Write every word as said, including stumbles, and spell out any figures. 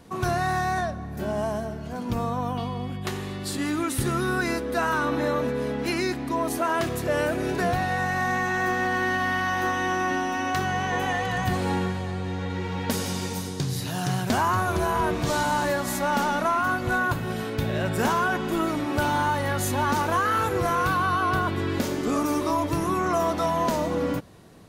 내가 널 지울 수 있다면 잊고 살 텐데 사랑아 나의 사랑아 애달픈 나의 사랑아 부르고 불러도